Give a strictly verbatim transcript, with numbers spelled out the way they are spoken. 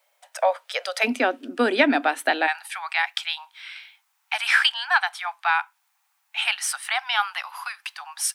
Och då tänkte jag börja med att bara ställa en fråga kring, är det skillnad att jobba hälsofrämjande och sjukdoms